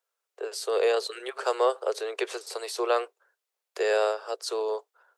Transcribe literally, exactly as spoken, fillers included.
Der ist so eher so 'n Newcomer, also den gibt's jetzt noch nicht so lang. Der hat so